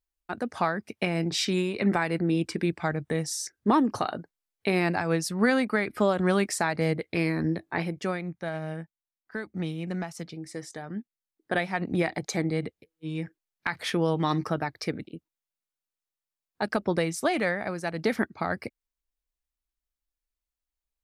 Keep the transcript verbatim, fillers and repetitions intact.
at the park, and she invited me to be part of this mom club. And I was really grateful and really excited. And I had joined the GroupMe, the messaging system, but I hadn't yet attended a actual mom club activity. A couple days later, I was at a different park.